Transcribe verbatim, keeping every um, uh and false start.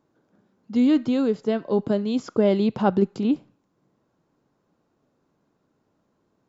do you deal with them openly squarely publicly